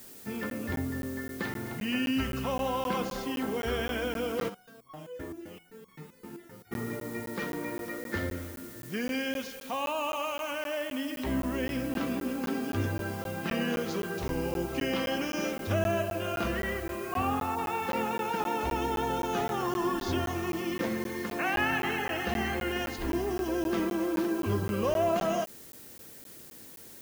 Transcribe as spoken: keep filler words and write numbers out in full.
because she wears this tiny ring is a token of tender emotion and endless pool of love.